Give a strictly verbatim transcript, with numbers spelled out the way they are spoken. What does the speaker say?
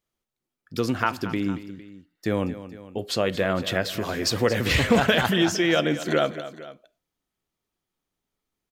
It doesn't have to be doing upside down chest flies or whatever, whatever you see on Instagram.